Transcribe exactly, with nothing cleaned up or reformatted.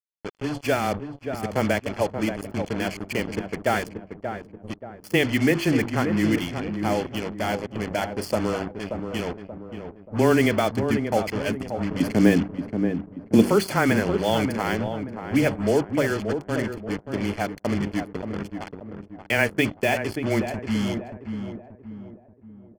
His job is to come back and help lead this team to national championship. But guys, Sam, you mentioned the continuity and how, you know, guys are coming back this summer and, you know, you know, learning about the Duke culture as these newbies come in. Come in. For the first time in a long time, we have more players returning to Duke than we have coming to Duke for the first time. And I think that is going to be